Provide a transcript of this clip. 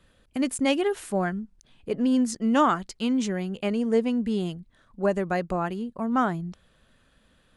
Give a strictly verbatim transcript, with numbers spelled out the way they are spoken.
In its negative form, it means not injuring any living being, whether by body or mind.